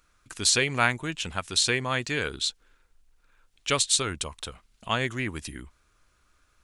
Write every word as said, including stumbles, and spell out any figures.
the same language and have the same ideas. Just so, Doctor. I agree with you.